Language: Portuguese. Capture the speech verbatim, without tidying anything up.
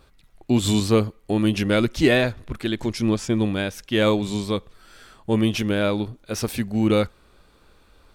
o Zusa Homem de Melo, que é, porque ele continua sendo um mestre, que é o Zusa Homem de Melo, essa figura